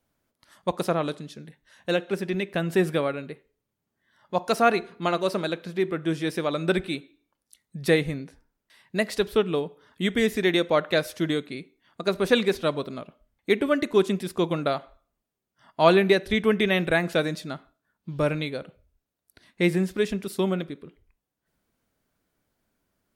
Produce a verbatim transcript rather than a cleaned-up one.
ఒక్కసారి ఆలోచించండి. ఎలక్ట్రిసిటీని కన్సైజ్గా వాడండి. ఒక్కసారి మన కోసం ఎలక్ట్రిసిటీ ప్రొడ్యూస్ చేసే వాళ్ళందరికీ జై హింద్. నెక్స్ట్ ఎపిసోడ్లో యూపీఎస్సీ రేడియో పాడ్కాస్ట్ స్టూడియోకి ఒక స్పెషల్ గెస్ట్ రాబోతున్నారు. ఎటువంటి కోచింగ్ తీసుకోకుండా all India three twenty nine rank సాధించిన Bharani garu. He is inspiration to so many people.